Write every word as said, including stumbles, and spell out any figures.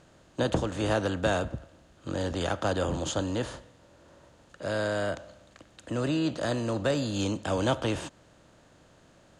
ندخل في هذا الباب الذي عقده المصنف. آه نريد أن نبين أو نقف